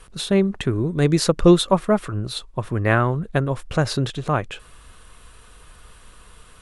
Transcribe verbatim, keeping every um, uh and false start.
The same, too, may be supposed of reverence, of renown, and of pleasant delight.